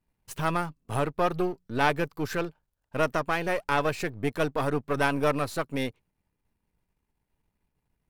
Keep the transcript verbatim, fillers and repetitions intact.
स्थामा भरपर्दो, लागत कुशल र तपाईँलाई आवश्यक विकल्पहरू प्रदान गर्न सक्ने